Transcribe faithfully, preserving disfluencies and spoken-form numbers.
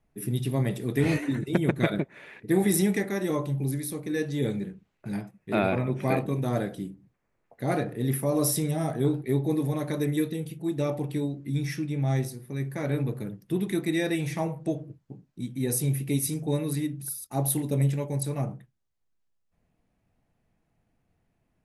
definitivamente. Eu tenho um vizinho, cara. Eu tenho um vizinho que é carioca, inclusive, só que ele é de Angra, né? Ele mora Ah, no quarto sei. andar aqui. Cara, ele fala assim: ah, eu, eu quando vou na academia eu tenho que cuidar porque eu incho demais. Eu falei: caramba, cara, tudo que eu queria era inchar um pouco. E, e assim, fiquei cinco anos e absolutamente não aconteceu nada.